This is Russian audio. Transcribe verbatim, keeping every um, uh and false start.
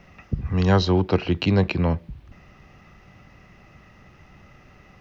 меня зовут арлекино кино